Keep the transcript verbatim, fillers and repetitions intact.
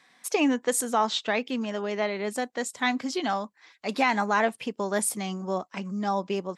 Interesting that this is all striking me the way that it is at this time, 'cause, you know, again, a lot of people listening will, I know, be able